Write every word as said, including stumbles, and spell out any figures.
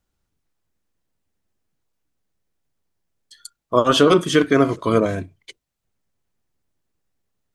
أنا شغال في شركة هنا في القاهرة يعني.